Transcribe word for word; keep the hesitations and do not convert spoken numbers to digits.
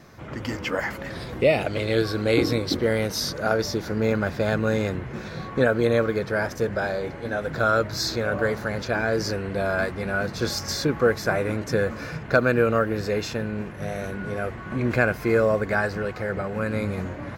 to get drafted? Yeah, I mean, it was an amazing experience, obviously, for me and my family, and, you know, being able to get drafted by, you know, the Cubs, you know, great franchise, and, uh, you know, it's just super exciting to come into an organization and, you know, you can kind of feel all the guys really care about winning, and